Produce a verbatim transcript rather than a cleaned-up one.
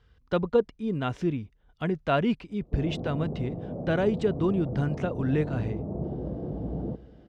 तबक़त इ नासिरी आणि तारीख़ इ फिरिश्तामध्ये तराईच्या दोन युद्धांचा उल्लेख आहे.